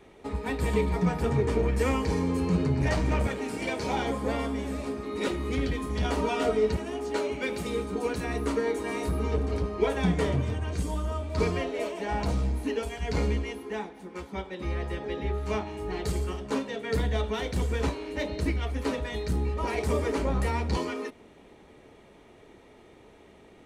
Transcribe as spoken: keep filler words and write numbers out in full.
Mentally capable to cool down. Can poverty see a far from me? Can feel it, me a far with. Make feel cool, iceberg, nice deal. What I mean? When me live that, sit down and I reminisce that. For my family and them me live for. Like if not to them, I rather bike up and hey, sing off the cement. Bike up and dark, come and